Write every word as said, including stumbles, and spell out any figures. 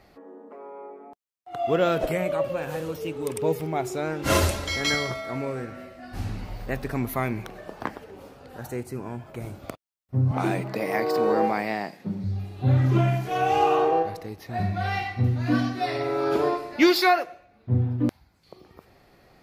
What up, gang? I'm playing hide and seek with both of my sons. I know I'm over here. They have to come and find me. I stay tuned on gang. Alright, they asked me where am I at. I stay tuned. You shut up!